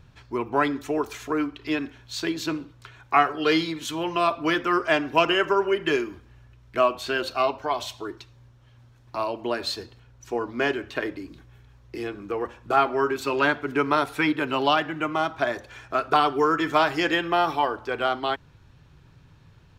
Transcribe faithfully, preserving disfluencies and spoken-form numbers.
will bring forth fruit in season. Our leaves will not wither, and whatever we do, God says, I'll prosper it. I'll bless it for meditating in the word. Thy word is a lamp unto my feet and a light unto my path. Uh, thy word have I hid in my heart that I might